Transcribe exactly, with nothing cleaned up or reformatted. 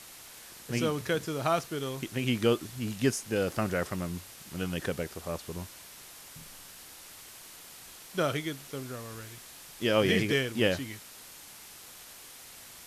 So he, we cut to the hospital. I think he goes. He gets the thumb drive from him, and then they cut back to the hospital. No, he gets the thumb drive already. Yeah. Oh yeah. He's he, dead. Yeah. When she gets.